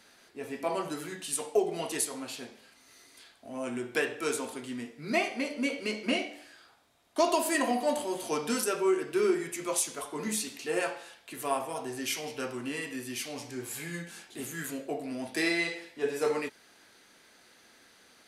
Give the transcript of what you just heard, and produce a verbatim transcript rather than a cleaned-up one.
Il y avait pas mal de vues qui ont augmenté sur ma chaîne. Oh, le bad buzz entre guillemets. Mais, mais, mais, mais, mais, quand on fait une rencontre entre deux, deux youtubeurs super connus, c'est clair qu'il va y avoir des échanges d'abonnés, des échanges de vues, les vues vont augmenter, il y a des abonnés.